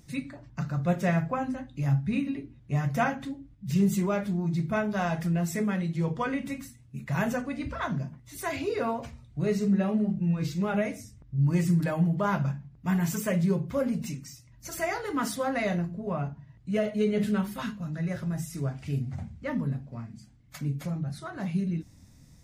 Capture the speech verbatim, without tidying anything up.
fika, akapata ya kwanza, ya pili, ya tatu. Jinsi watu hujipanga, tunasema ni geopolitics, ikaanza kujipanga. Sasa hiyo huwezi mlaumu mheshimiwa rais, huwezi mlaumu baba, maana sasa geopolitics. Sasa yale masuala yanakuwa ya, yenye tunafaa kuangalia kama sisi wa Kenya. Jambo la kwanza ni kwamba swala hili